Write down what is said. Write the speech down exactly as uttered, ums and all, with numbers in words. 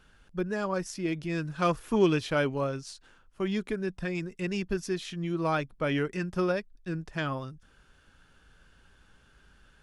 But now I see again how foolish I was, for you can attain any position you like by your intellect and talent.